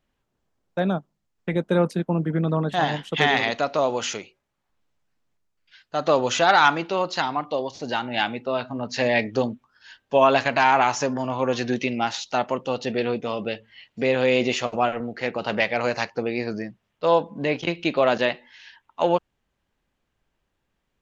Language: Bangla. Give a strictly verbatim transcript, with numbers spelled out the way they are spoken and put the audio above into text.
তাই না? সেক্ষেত্রে হচ্ছে কোনো বিভিন্ন ধরনের হ্যাঁ, সমস্যা তৈরি হ্যাঁ, হবে। হ্যাঁ, তা তো অবশ্যই। তা তো অবশ্যই। আর আমি তো হচ্ছে আমার তো অবস্থা জানোই, আমি তো এখন হচ্ছে একদম পড়ালেখাটা আর আছে মনে করো যে দুই তিন মাস, তারপর তো হচ্ছে বের হইতে হবে। বের হয়ে এই যে সবার মুখের কথা, বেকার হয়ে থাকতে হবে কিছুদিন। তো দেখি কি করা যায়।